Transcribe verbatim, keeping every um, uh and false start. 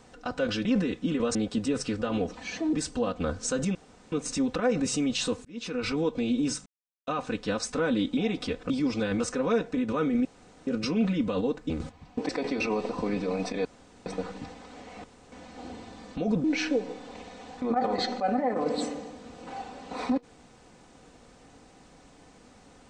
а также гиды или воспитанники детских домов бесплатно. С одиннадцати утра и до семи часов вечера животные из Африки, Австралии, Америки, Южной Америки раскрывают перед вами мир джунглей, болот и... Ты каких животных увидел интересных? Могут быть... Мартышка понравилась.